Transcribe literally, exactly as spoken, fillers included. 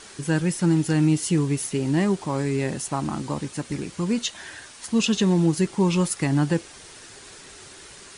Za Risanim za emisiju Visine, u kojoj je s vama Gorica Pilipović, slušat ćemo muziku Joskena de